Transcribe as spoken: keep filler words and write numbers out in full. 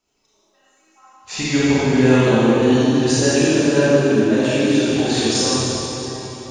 Figure populaire dans le pays, le statut notable de Mathieu se trouve sur St.